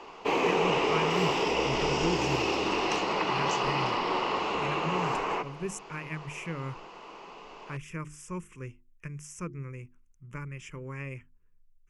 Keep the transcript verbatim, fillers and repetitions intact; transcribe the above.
Everybody with a Luigi last day. In a moment of this I am sure, I shall softly and suddenly vanish away,